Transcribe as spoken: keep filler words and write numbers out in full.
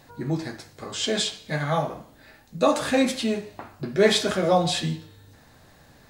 Je moet het proces herhalen. Dat geeft je de beste garantie